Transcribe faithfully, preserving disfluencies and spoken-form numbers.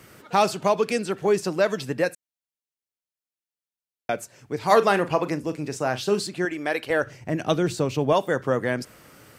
House Republicans are poised to leverage the debt cuts, with hardline Republicans looking to slash Social Security, Medicare, and other social welfare programs.